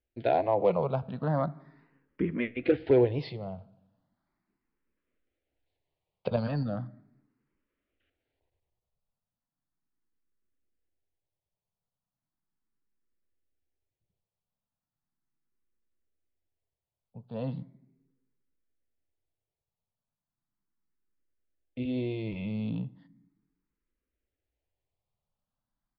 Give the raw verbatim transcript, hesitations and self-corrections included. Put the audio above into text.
Ah, no, bueno, las películas además. Peacemaker fue buenísima. Tremendo. Ok. Y